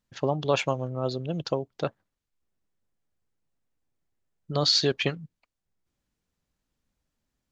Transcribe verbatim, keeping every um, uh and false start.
falan bulaşmamam lazım değil mi tavukta? Nasıl yapayım?